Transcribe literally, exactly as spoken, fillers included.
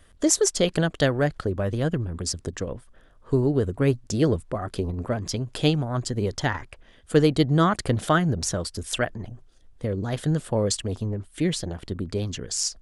This was taken up directly by the other members of the drove, who, with a great deal of barking and grunting, came on to the attack, for they did not confine themselves to threatening, their life in the forest making them fierce enough to be dangerous.